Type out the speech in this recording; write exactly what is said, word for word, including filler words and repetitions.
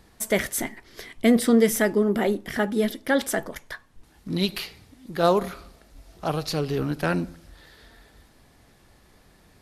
Stեղtzen. Entzun dezagun bai Javier Galtzakorta. Nik gaur arratsalde honetan